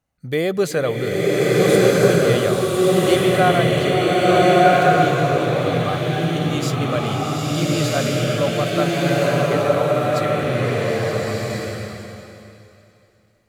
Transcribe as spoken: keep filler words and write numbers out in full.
बे बोसोरावनो सोशल मीडियायाव देविका रानीजों रौनिया जार्नी मुङा हिन्दी सिनेमानि गिबि सारिनि ब्लकबास्टार फिल्मफोरनि गेजेराव मोनसेमोन।